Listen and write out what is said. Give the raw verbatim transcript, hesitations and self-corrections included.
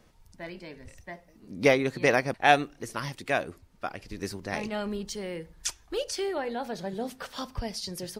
Betty Davis. Bet- yeah, you look a yeah. bit like a... Um, listen, I have to go, but I could do this all day. I know, me too. Me too, I love it. I love pop questions. They're so